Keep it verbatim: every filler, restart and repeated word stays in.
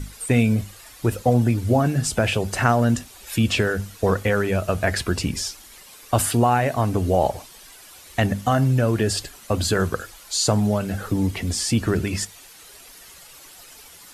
thing with only one special talent, feature, or area of expertise. A fly on the wall. An unnoticed observer. Someone who can secretly